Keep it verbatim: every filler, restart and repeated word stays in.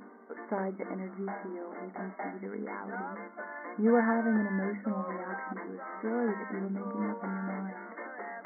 outside the energy field, you can see the reality. You were having an emotional reaction to a story that you were making up in your mind.